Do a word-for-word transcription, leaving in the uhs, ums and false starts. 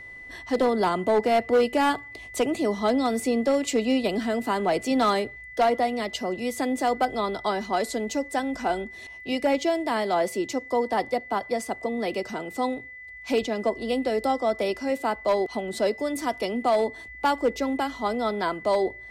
去到南部嘅貝加，整條海岸線都處於影響範圍之內。該低壓槽於新州北岸外海迅速增強，預計將帶來時速高達一百一十公里嘅強風。氣象局已經對多個地區發布洪水觀察警報，包括中北海岸南部、